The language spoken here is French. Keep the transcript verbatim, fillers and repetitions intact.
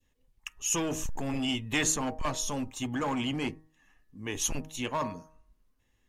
Sauf qu'on n'y descend pas son petit blanc limé, mais son petit rhum.